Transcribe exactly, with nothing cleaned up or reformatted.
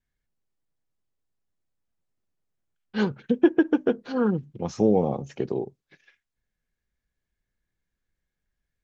まあそうなんですけど、